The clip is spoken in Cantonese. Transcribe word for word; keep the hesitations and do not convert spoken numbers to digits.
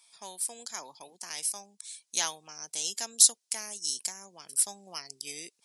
號風球好大風，油麻地甘肅街而家橫風橫雨。